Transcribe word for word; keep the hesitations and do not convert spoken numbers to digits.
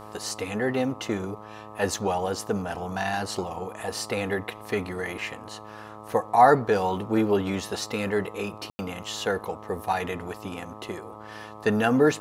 the standard M two as well as the metal Maslow as standard configurations. For our build, we will use the standard eighteen inch circle provided with the M two. The numbers